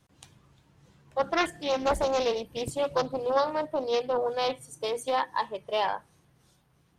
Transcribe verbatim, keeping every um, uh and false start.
Otras tiendas en el edificio continúan manteniendo una existencia ajetreada.